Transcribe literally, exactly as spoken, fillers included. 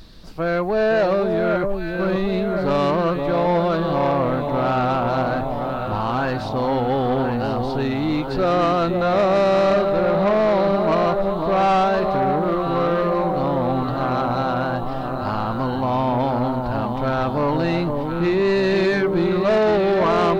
Farewell, your springs of joy are dry. My soul now seeks another home, a brighter world on high. I'm a long time traveling here below. I'm